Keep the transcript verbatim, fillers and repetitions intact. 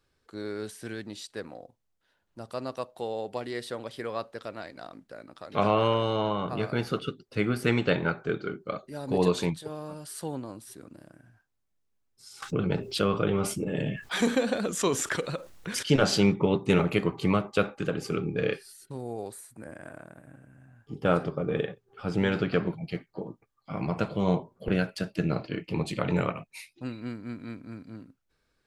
くするにしても、なかなかこうバリエーションが広がっていかないなみたいな感じで。ああ、逆にそう、はちょっと手癖みたいになってるというか、い。いや、めコーちゃくちド進行。ゃそうなんですよね。それめっちゃわかりますね。そうっすか。好きな進行っていうのは結構決まっちゃってたりするんで、そうっすね。ギターとかで始めるときは僕も結構、あ、またこの、これやっちゃってんなという気持ちがありながら、うんうんうんうんうんうん。